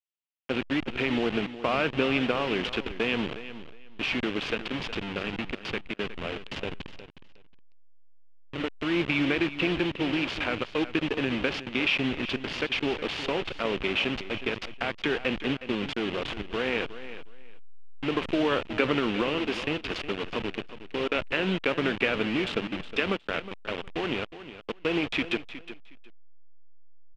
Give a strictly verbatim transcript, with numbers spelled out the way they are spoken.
has agreed to pay more than five million dollars to the family. The shooter was sentenced to ninety consecutive life sentences. Number three, the United Kingdom police have opened an investigation into the sexual assault allegations against actor and influencer Russell Brand. Number four, Governor Ron DeSantis, the Republican of Florida, and Governor Gavin Newsom, the Democrat of California, are planning to